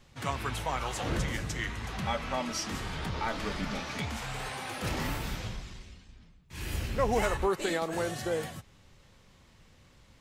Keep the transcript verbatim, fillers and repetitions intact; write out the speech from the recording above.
Conference Finals on T N T. I promise you, I really don't care. You know who had a birthday on Wednesday?